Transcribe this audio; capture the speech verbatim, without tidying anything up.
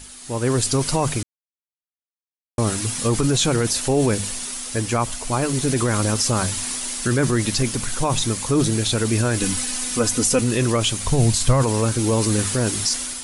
While they were still talking, the arm opened the shutter its full width and dropped quietly to the ground outside, remembering to take the precaution of closing the shutter behind him, lest the sudden inrush of cold startle the Leffingwells and their friends.